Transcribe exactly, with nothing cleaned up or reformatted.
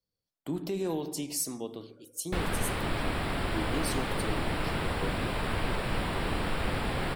Дүүтэйгээ уулзъя гэсэн бодвол эцсийн эцэст дүүтэй суух зүйл.